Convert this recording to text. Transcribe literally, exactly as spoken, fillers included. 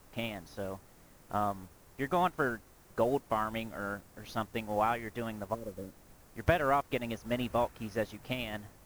can. So um, if you're going for gold farming or, or something while you're doing the vault event, you're better off getting as many vault keys as you can